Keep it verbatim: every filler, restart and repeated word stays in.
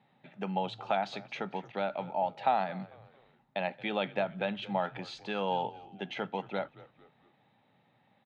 the most classic triple threat of all time, and I feel like that benchmark is still the triple threat